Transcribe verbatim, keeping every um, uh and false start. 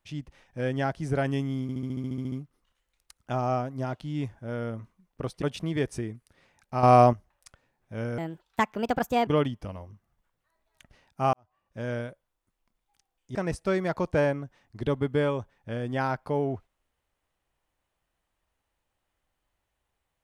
přijít nějaký zranění a nějaký prostě roční věci. A tak mi to prostě bylo líto, no. A já nestojím jako ten, kdo by byl nějakou